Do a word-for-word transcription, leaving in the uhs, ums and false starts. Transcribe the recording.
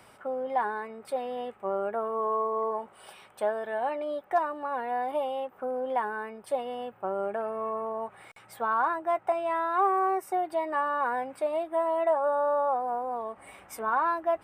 फुलांचे पडो, चरणी कमळ हे फुलांचे पडो, स्वागत या सुजनांचे घडो, स्वागत